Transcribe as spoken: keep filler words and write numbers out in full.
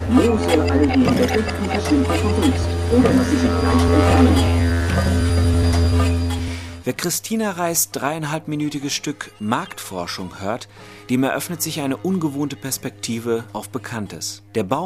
Wo soll all die verrückten Verschwindung verwünscht, oder muss sie sich gleich entfernen? Wer Christina Reis dreieinhalbminütiges Stück Marktforschung hört, dem eröffnet sich eine ungewohnte Perspektive auf Bekanntes. Der Bau